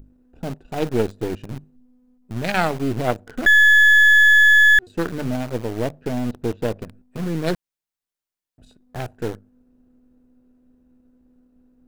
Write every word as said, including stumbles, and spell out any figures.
pumped hydro station. Now we have current a certain amount of electrons per second. And we measure after